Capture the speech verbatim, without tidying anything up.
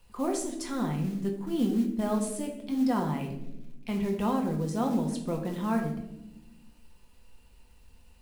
course of time, the queen fell sick and died, and her daughter was almost broken-hearted.